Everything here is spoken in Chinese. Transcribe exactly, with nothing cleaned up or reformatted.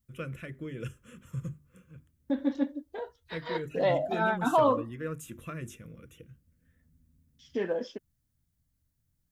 赚太贵了，太贵了，它一个那么小的一个要几块钱，我的天！是的，是。